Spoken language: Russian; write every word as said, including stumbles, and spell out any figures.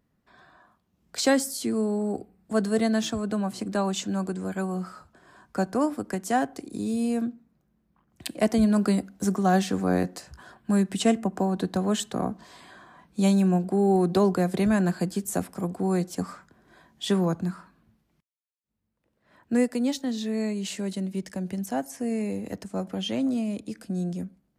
К счастью, во дворе нашего дома всегда очень много дворовых котов и котят, и это немного сглаживает мою печаль по поводу того, что я не могу долгое время находиться в кругу этих животных. Ну и, конечно же, еще один вид компенсации — это воображение и книги.